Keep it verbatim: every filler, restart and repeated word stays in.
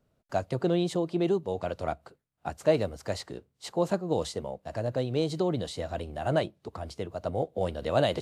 楽曲の印象を決めるボーカルトラック。扱いが難しく、試行錯誤をしてもなかなかイメージ通りの仕上がりにならないと感じている方も多いのではないでしょうか。